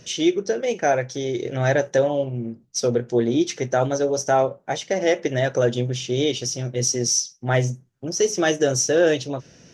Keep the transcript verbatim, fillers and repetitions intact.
Antigo também, cara, que não era tão sobre política e tal, mas eu gostava, acho que é rap, né? Claudinho Buchecha, assim, esses mais, não sei se mais dançante, uma